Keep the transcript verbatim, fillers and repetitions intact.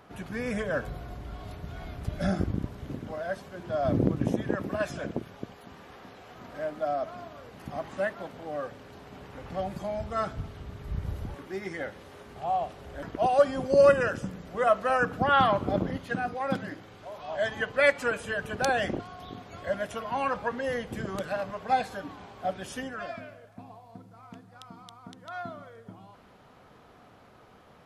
To be here for Espen, uh, for the Cedar Blessing, and uh, I'm thankful for the Tonkonga to be here. Oh. And all you warriors, we are very proud of each and every one of you, oh. and your veterans here today. And it's an honor for me to have the blessing of the Cedar.